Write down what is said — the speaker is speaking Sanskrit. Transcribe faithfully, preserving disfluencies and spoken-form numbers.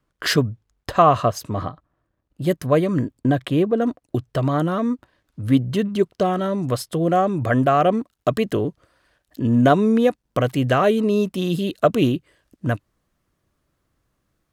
क्षुब्धाः स्मः यत् वयं न केवलं उत्तमानां विद्युद्युक्तानां वस्तूनां भण्डारम् अपितु नम्यप्रतिदायिनीतीः अपि न प्राप्तवन्तः।